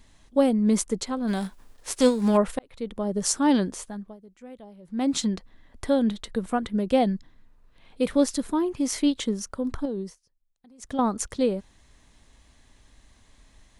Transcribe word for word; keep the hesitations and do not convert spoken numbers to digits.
When Mister Challoner, still more affected by the silence than by the dread I have mentioned, turned to confront him again, it was to find his features composed and his glance clear.